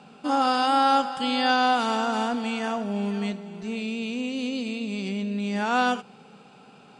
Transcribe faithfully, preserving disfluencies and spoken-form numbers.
قيام يوم الدين يا